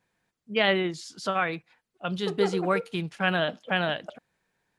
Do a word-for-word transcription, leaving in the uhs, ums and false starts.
Yeah, it is. Sorry. I'm just busy working, trying to trying to